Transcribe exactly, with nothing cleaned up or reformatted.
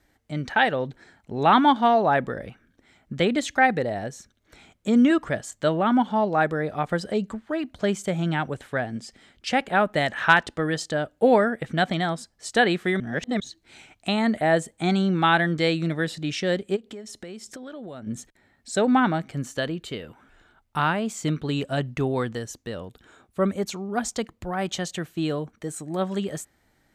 entitled Llama Hall Library. They describe it as, in Newcrest, the Llama Hall Library offers a great place to hang out with friends. Check out that hot barista, or, if nothing else, study for your nerds. And as any modern-day university should, it gives space to little ones, so Mama can study too. I simply adore this build. From its rustic Brychester feel, this lovely